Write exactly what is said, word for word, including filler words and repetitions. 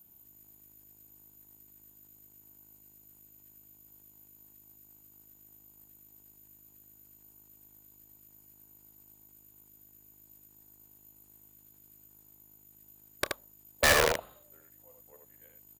thirty-one, four,